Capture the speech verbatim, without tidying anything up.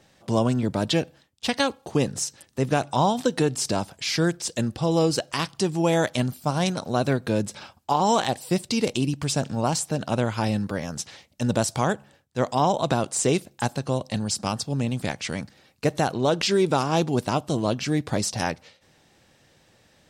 Blowing your budget? Check out Quince. They've got all the good stuff, shirts and polos, activewear, and fine leather goods, all at fifty to eighty percent less than other high-end brands. And the best part? They're all about safe, ethical, and responsible manufacturing. Get that luxury vibe without the luxury price tag.